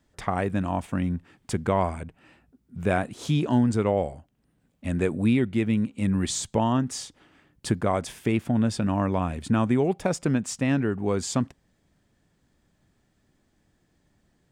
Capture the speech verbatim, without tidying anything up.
tithe and offering to God, that He owns it all, and that we are giving in response to God's faithfulness in our lives. Now, the Old Testament standard was something